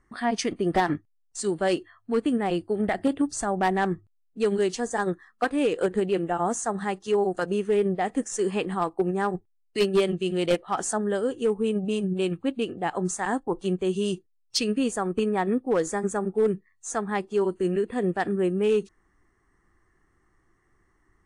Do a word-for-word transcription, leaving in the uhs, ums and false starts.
khai chuyện tình cảm. Dù vậy, mối tình này cũng đã kết thúc sau ba năm. Nhiều người cho rằng có thể ở thời điểm đó Song Hye Kyo và Bivin đã thực sự hẹn hò cùng nhau. Tuy nhiên vì người đẹp họ Song lỡ yêu Hyun Bin nên quyết định đá ông xã của Kim Tae Hee. Chính vì dòng tin nhắn của Jang Jong Gun, Song Hye Kyo từ nữ thần vạn người mê